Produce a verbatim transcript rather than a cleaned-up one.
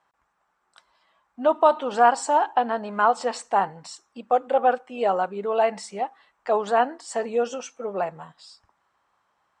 No pot usar-se en animals gestants i pot revertir a la virulència causant seriosos problemes.